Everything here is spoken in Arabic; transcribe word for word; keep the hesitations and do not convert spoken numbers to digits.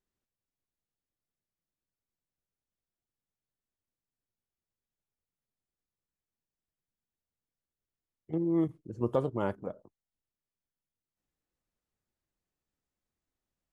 مم. بس متفق معاك بقى.